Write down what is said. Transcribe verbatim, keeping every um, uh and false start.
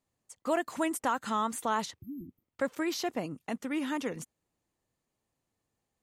Go to quince.com slash for free shipping and three hundred